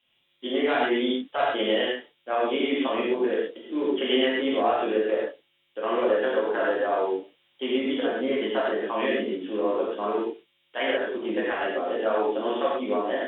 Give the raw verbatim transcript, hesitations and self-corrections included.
ဒီနေ့ကနေပြီးစတင်တဲ့တောင်ကြီးဆောင်ရွက်ဖို့တဲ့သူ့ခြေရင်းပြီးပါဆိုတဲ့ကျွန်တော်တို့လည်းတက်တော့ထားတဲ့ကြောင်းဒီဒီဒီကနေစတင်ဆောင်ရွက်နေဆိုတော့ကျွန်တော်တို့တိုင်းရတဲ့ဒီတက်ခါလိုက်ပါတယ်ဒါကိုကျွန်တော်စောင့်ကြည့်ပါမယ်